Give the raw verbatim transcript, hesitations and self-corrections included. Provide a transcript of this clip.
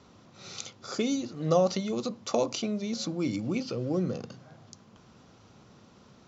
He's not used to talking this way with a woman.